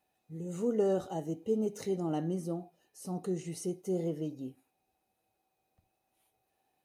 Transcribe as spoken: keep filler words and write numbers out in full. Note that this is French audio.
Le voleur avait pénétré dans la maison sans que j'eusse été réveillé.